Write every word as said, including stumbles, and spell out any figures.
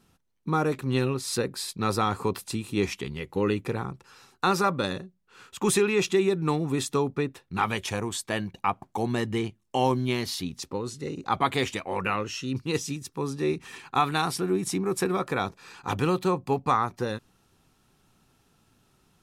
Marek měl sex na záchodcích ještě několikrát a za B zkusil ještě jednou vystoupit na večeru stand-up komedy o měsíc později a pak ještě o další měsíc později a v následujícím roce dvakrát. A bylo to po páté.